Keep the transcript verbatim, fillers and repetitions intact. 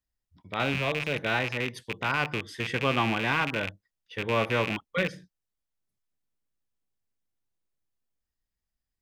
Vários jogos legais aí disputados. Você chegou a dar uma olhada? Chegou a ver alguma coisa?